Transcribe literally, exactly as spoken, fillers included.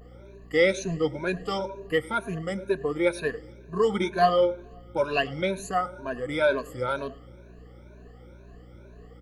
que es un documento que fácilmente podría ser rubricado por la inmensa mayoría de los ciudadanos